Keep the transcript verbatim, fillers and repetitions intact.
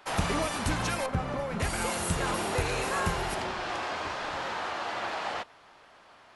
He wasn't too gentle about throwing him out.